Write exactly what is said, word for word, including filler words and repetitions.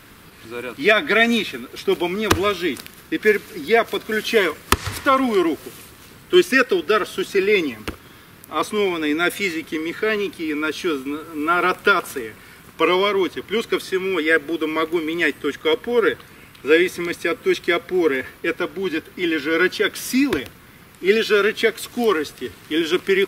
Заряд. Я ограничен, чтобы мне вложить. Теперь я подключаю вторую руку. То есть это удар с усилением, основанный на физике, механике, на, на ротации, провороте. Плюс ко всему я буду, могу менять точку опоры. В зависимости от точки опоры это будет или же рычаг силы, или же рычаг скорости, или же переход.